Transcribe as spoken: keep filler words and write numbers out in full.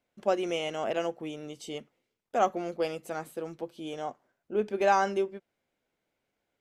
un po' di meno, erano quindici, però comunque iniziano a essere un pochino. Lui più grande, io più